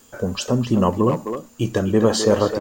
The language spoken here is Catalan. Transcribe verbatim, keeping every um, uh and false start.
Constantinoble i també va ser retirat.